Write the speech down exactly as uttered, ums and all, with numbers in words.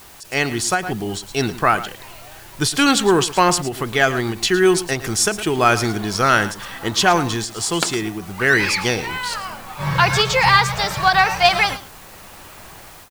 and recyclables in the project. The students were responsible for gathering materials and conceptualizing the designs and challenges associated with the various games. Our teacher asked us what our favorite